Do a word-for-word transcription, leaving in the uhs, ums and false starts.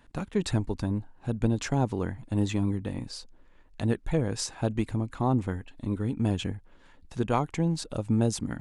Doctor Templeton had been a traveler in his younger days, and at Paris had become a convert in great measure to the doctrines of Mesmer,